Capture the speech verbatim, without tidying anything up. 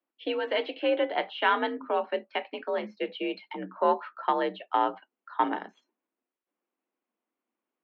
He was educated at Sharman Crawford Technical Institute and Cork College of Commerce.